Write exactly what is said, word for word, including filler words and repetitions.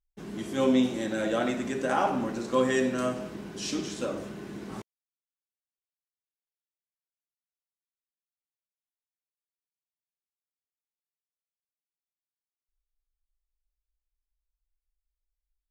You feel me? And uh, y'all need to get the album or just go ahead and uh, shoot yourself.